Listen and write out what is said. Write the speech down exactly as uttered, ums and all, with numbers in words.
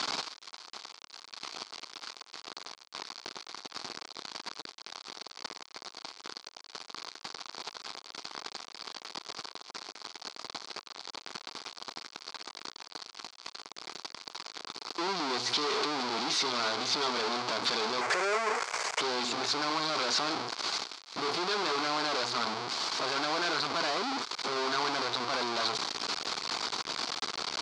Uy, es que, uy, buenísima, buenísima pregunta, pero yo creo que si es una buena razón, defíname una buena razón. O sea, una buena razón para él o una buena razón para el lazo.